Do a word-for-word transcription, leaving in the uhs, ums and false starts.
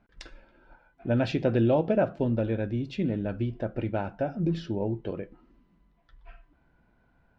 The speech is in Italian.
La nascita dell'opera affonda le radici nella vita privata del suo autore.